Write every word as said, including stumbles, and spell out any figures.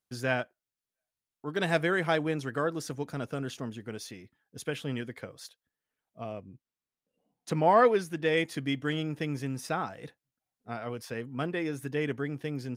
is that we're going to have very high winds regardless of what kind of thunderstorms you're going to see, especially near the coast. Um, tomorrow is the day to be bringing things inside. Uh, I would say Monday is the day to bring things